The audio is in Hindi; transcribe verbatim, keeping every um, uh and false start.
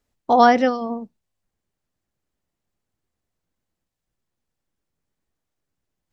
और अ,